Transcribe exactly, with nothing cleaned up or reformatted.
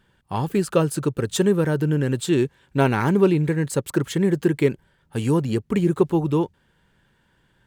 Office கால்ஸுக்கு பிரச்சனை வராதுன்னு நனைச்சு நான் ஆனுவல் இன்டர்நெட் சப்ஸ்கிரிப்ஷன் எடுத்திருக்கேன். ஐயோ அது எப்படி இருக்கப் போகுதோ!